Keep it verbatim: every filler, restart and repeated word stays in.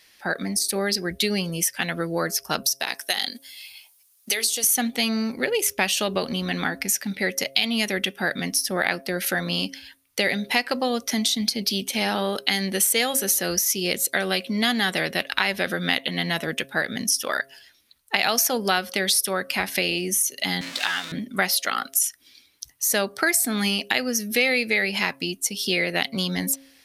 department stores were doing these kind of rewards clubs back then. There's just something really special about Neiman Marcus compared to any other department store out there for me. Their impeccable attention to detail and the sales associates are like none other that I've ever met in another department store. I also love their store cafes and um, restaurants. So personally, I was very, very happy to hear that Neiman's